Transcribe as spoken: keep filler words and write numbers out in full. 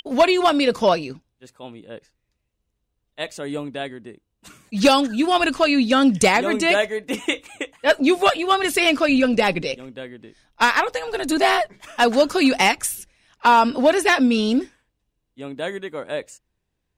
What do you want me to call you? Just call me X. X or Young Dagger Dick. Young, you want me to call you Young Dagger Young Dick? Young Dagger Dick. you, you want me to say and call you Young Dagger Dick? Young Dagger Dick. Uh, I don't think I'm going to do that. I will call you X. Um, what does that mean? Young Dagger Dick or X?